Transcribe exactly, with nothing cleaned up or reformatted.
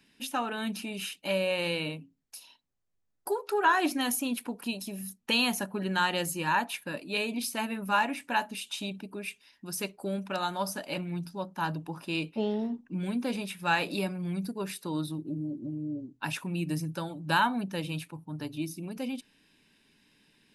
restaurantes é, culturais, né? Assim, tipo, que, que tem essa culinária asiática, e aí eles servem vários pratos típicos. Você compra lá, nossa, é muito lotado, porque Sim. muita gente vai e é muito gostoso o, o- as comidas. Então, dá muita gente por conta disso, e muita gente